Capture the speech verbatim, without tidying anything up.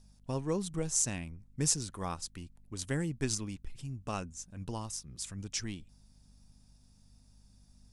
While Rosebreast sang, Missus Grosbeak was very busily picking buds and blossoms from the tree.